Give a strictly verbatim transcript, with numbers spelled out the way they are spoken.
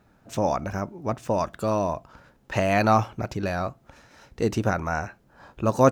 ฟอร์ดนะครับวัตฟอร์ดก็แพ้เนาะนัดที่แล้วที่ที่ผ่านมาแล้วก็